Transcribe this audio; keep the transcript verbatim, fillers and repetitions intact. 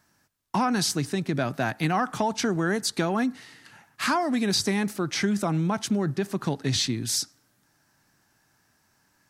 Honestly, think about that. In our culture, where it's going, how are we going to stand for truth on much more difficult issues?